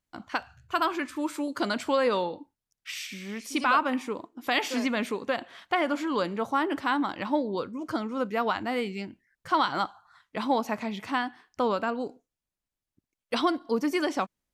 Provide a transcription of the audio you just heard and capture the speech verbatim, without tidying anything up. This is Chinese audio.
他他当时出书可能出了有十七八本书，反正十几本书， 对, 对，大家都是轮着换着看嘛。然后我入坑入的比较晚，大家已经看完了，然后我才开始看《斗罗大陆》。然后我就记得小